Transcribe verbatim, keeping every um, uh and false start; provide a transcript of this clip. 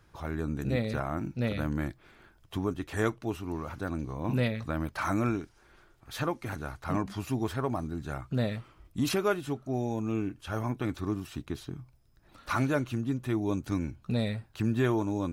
관련된 네. 입장, 네. 그다음에 두 번째 개혁 보수를 하자는 거, 네. 그다음에 당을 새롭게 하자, 당을 부수고 새로 만들자. 네. 이 세 가지 조건을 자유한국당이 들어줄 수 있겠어요? 당장 김진태 의원 등, 네. 김재원 의원